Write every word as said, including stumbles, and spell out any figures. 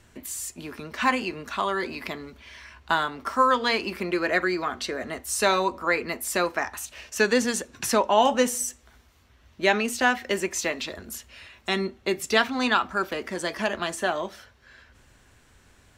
It's, you can cut it, you can color it, you can um, curl it, you can do whatever you want to it. And it's so great and it's so fast. So this is, so all this yummy stuff is extensions. And it's definitely not perfect because I cut it myself.